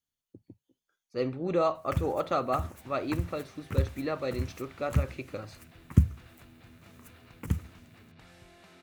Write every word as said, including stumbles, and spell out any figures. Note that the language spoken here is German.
Sein Bruder Otto Otterbach war ebenfalls Fußballspieler bei den Stuttgarter Kickers.